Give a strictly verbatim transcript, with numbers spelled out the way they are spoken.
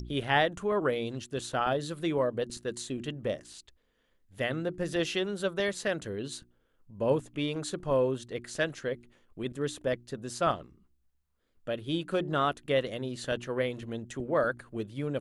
He had to arrange the size of the orbits that suited best, then the positions of their centers, both being supposed eccentric with respect to the Sun. But he could not get any such arrangement to work with uniform